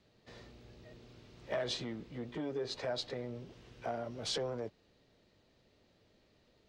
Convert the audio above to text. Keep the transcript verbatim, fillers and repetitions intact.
As you, you do this testing, um, assuming that